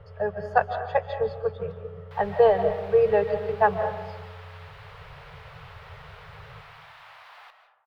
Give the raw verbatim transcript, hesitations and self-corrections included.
over such treacherous footing, and then reloaded the guns.